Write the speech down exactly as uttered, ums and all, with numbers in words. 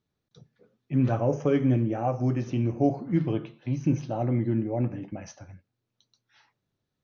Im darauffolgenden Jahr wurde sie in Hochübrig Riesenslalom Junioren-Weltmeisterin.